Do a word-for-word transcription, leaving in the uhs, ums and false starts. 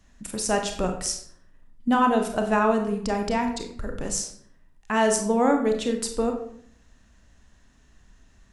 for such books, not of avowedly didactic purpose, as Laura Richards' book